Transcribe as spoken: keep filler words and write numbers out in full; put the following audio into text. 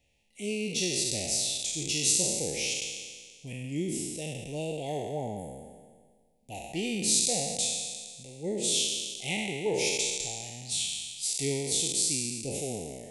Age is best, which is the first, when youth and blood are warmer. But being spent, the worst and worst times still succeed the former.